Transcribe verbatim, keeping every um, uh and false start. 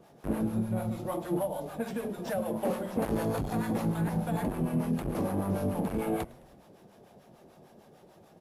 Run through halls and still the telephone. Back, back, back.